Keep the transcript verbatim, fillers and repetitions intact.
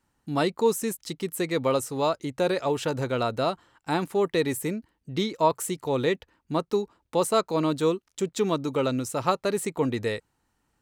Mycosis ಚಿಕಿತ್ಸೆಗೆ ಬಳಸುವ ಇತರೆ ಔಷಧಗಳಾದ ಆಂಫೊಟೆರಿಸಿನ್ ಡಿಆಕ್ಸಿಕೊಲೇಟ್ ಮತ್ತು ಪೊಸಕೊನಜೊಲ್ ಚುಚ್ಚುಮದ್ದುಗಳನ್ನು ಸಹ ತರಿಸಿಕೊಂಡಿದೆ.